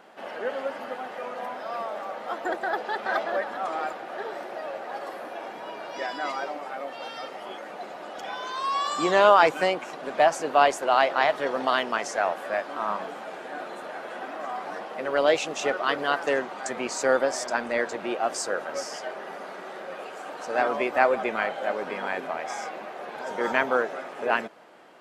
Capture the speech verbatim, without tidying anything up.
Have you ever listened to my show at all? Oh. Wait, no, I, yeah, no, I don't, I don't. You know, I think the best advice that I, I have to remind myself that um, in a relationship, I'm not there to be serviced. I'm there to be of service. So that would be that would be my that would be my advice. To remember that I'm